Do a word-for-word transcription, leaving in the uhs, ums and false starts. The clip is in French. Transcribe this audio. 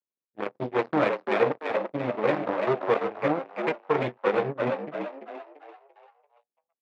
L'application actuelle est inégale dans d'autres régions métropolitaines du pays.